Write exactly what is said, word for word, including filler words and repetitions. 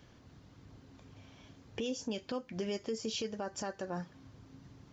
песни топ две тысячи двадцатого